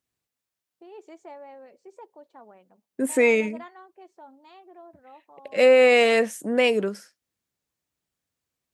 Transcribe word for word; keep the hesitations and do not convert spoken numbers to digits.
Sí, sí se ve, sí se escucha bueno. Pero los Sí, granos que son negros, rojos. es negros.